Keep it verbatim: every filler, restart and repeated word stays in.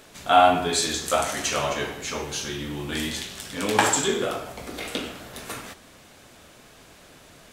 And this is the battery charger, which obviously you will need in order to do that.